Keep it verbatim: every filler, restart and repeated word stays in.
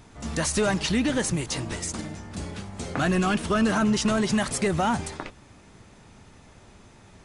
dass du ein klügeres Mädchen bist. Meine neuen Freunde haben dich neulich nachts gewarnt.